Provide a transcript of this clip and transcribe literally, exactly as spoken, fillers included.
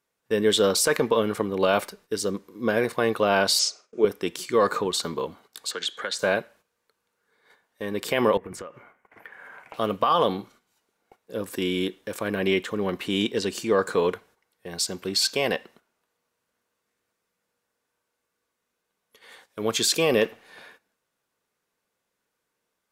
Then there's a second button from the left is a magnifying glass with the Q R code symbol. So I just press that and the camera opens up. On the bottom of the F I ninety-eight twenty-one P is a Q R code, and simply scan it. And once you scan it,